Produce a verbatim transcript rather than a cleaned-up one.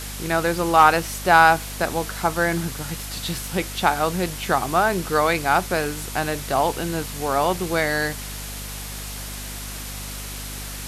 You know, there's a lot of stuff that we'll cover in regards to just like childhood trauma and growing up as an adult in this world where